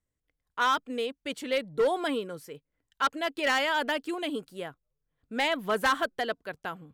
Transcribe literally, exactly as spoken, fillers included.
آپ نے پچھلے دو مہینوں سے اپنا کرایہ ادا کیوں نہیں کیا؟ میں وضاحت طلب کرتا ہوں۔